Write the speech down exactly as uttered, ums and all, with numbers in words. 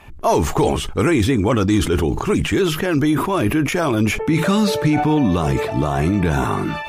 Of course, raising one of these little creatures can be quite a challenge because people like lying down.